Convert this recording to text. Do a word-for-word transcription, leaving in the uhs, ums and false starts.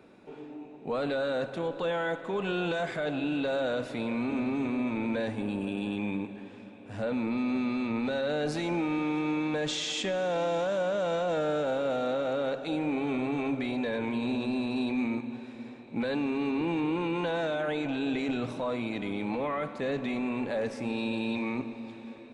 ولا تطع كل حلاف مهين هماز مشاء بنميم مناع للخير معتد أثيم